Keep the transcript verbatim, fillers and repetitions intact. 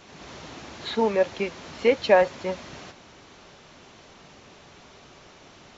сумерки все части